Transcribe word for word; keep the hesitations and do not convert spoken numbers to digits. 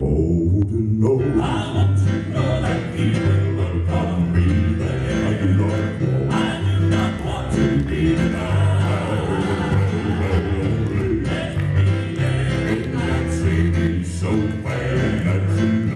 Oh, to know, I want to know that he will come me there. I do not want, I do not want to be denied. Let me there in that city so fair that you